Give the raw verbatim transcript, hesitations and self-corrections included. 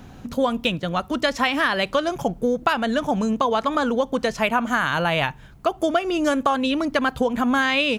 ทวงเก่งจังวะกูจะใช้หาอะไรก็เรื่องของกูป่ะมันเรื่องของมึงป่ะวะต้องมารู้ว่ากูจะใช้ทำหาอะไรอ่ะก็กูไม่มีเงินตอนนี้มึงจะมาทวงทำไม